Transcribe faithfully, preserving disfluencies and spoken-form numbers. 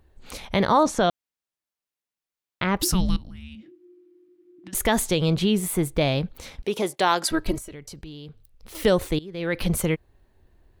And also, absolutely disgusting in Jesus' day, because dogs were considered to be filthy. They were considered